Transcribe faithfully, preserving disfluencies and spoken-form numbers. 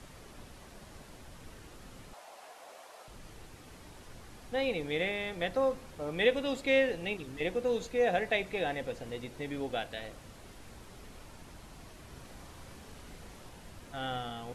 नहीं नहीं, मेरे मैं तो मेरे को तो उसके नहीं नहीं मेरे को तो उसके हर टाइप के गाने पसंद है जितने भी वो गाता है। हाँ